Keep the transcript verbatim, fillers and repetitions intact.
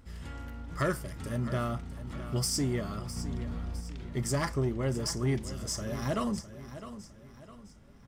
Perfect, and uh, we'll see uh, exactly where this leads us. I, I don't.